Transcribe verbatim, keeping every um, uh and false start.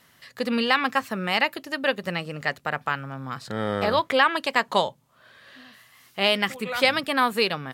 και ότι μιλάμε κάθε μέρα και ότι δεν πρόκειται να γίνει κάτι παραπάνω με εμάς. Mm. Εγώ κλάμα και κακό. Ε, να χτυπιέμαι και να οδύρωμαι.